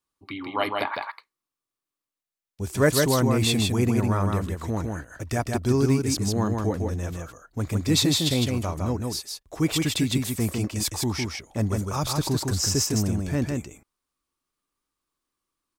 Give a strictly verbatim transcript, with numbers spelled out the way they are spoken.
We'll be right back. With threats, threats to our, to our nation, nation waiting, waiting around, around every corner, corner adaptability, adaptability is more important, important than ever. When conditions, when conditions change, change without notice, quick strategic, strategic thinking, thinking is crucial. And with, and with obstacles consistently impending,